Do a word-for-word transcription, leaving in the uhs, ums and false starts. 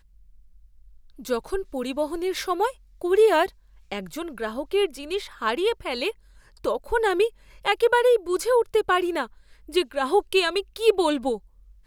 যখন পরিবহনের সময় কুরিয়ার একজন গ্রাহকের জিনিস হারিয়ে ফেলে তখন আমি একেবারেই বুঝে উঠতে পারি না যে গ্রাহককে আমি কী বলব।